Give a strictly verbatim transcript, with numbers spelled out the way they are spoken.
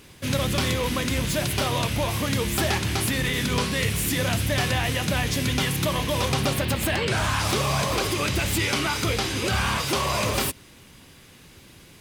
Розумію, мені вже стало похую все. Сірі люди, сіра стеля, я знаю, що мені скоро голову знесеться все. Нахуй, працюйте всім нахуй, нахуй.